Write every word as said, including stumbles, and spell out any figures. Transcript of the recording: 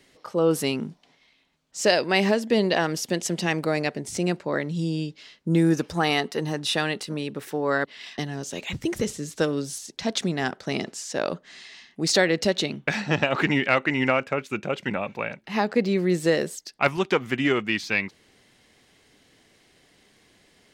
closing. So my husband um, spent some time growing up in Singapore, and he knew the plant and had shown it to me before. And I was like, I think this is those touch-me-not plants. So we started touching. How can you how can you not touch the touch-me-not plant? How could you resist? I've looked up video of these things.